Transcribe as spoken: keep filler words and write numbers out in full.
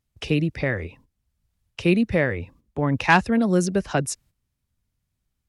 Katy Perry. Katy Perry, born Catherine Elizabeth Hudson.